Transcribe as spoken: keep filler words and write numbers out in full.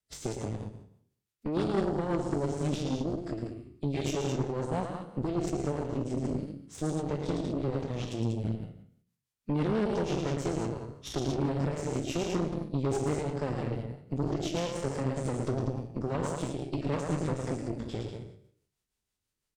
Мне не улыбалась эластичной улыбкой, ее черные глаза были всегда отведены, словно такие были от рождения. Мироя тоже хотела, чтобы меня красили черным ее взгляд на камере, будто чай в стакане со льдом, глазки и красной краской губки.